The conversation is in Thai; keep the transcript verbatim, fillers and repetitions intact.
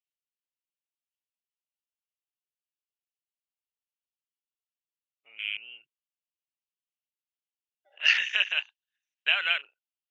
อืมแล้วแล้ว